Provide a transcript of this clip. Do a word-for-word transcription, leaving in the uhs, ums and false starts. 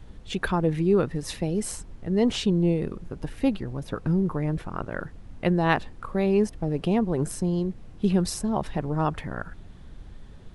She caught a view of his face, and then she knew that the figure was her own grandfather, and that, crazed by the gambling scene, he himself had robbed her.